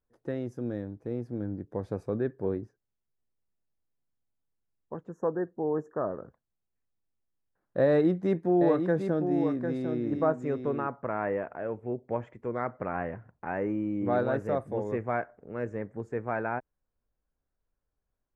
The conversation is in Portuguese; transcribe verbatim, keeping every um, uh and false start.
Tem isso mesmo, tem isso mesmo, de postar só depois. Posta só depois, cara. É, e tipo, É, a e questão tipo, a de, questão Tipo de, assim, eu tô na de... praia, aí eu vou, posto que tô na praia. Aí, Vai um lá e só exemplo, você afoga. vai, um exemplo, você vai lá